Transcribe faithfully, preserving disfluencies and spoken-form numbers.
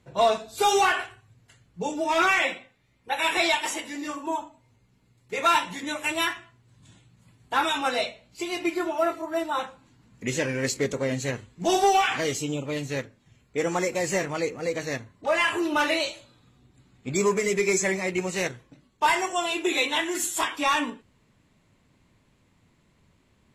Oh, so what? Bubo ka nga eh. Nakakaya ka sa junior mo. Diba? Junior ka niya. Tama, mali. Sige, video mo. Walang problema. Hindi, sir. Respeto ko yan, sir. Bubo ka! Ay, senior ko yan, sir. Pero mali ka, sir. Mali, mali ka, sir. Wala akong mali. Hindi mo binibigay, sir, yung I D mo, sir. Paano ko nga ibigay? Nandun sa sakyan.